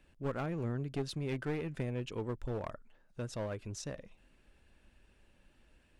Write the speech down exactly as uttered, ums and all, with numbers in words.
What I learned gives me a great advantage over pole art. That's all I can say.